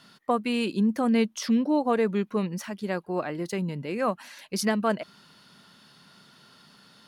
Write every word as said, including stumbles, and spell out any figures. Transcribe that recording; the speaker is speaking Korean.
법이 인터넷 중고 거래 물품 사기라고 알려져 있는데요. 지난번